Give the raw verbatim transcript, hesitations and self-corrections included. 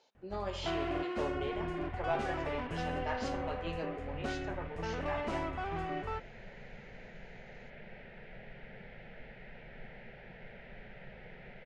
No així Rita Obrera, que va preferir presentar-se amb la Lliga Comunista Revolucionària.